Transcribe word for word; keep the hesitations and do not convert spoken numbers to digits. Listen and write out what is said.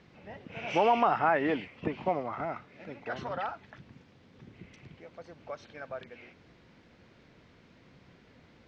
Vamos amarrar ele. Tem como amarrar? Tem como. Quer chorar? Quer fazer cosquinha na barriga dele.